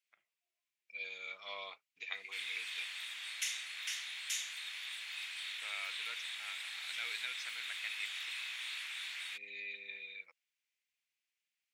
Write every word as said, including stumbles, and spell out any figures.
اه آه، دي حاجة مهمة جدا. فدلوقتي احنا ناوي ناوي تسمي المكان ايه بالظبط؟ آه،